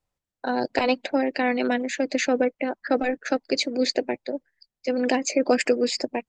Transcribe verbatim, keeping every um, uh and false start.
Connect হওয়ার কারণে মানুষ হয়তো সবারটা সবার সবকিছু বুঝতে পারতো, যেমন গাছের কষ্ট বুঝতে পারতো।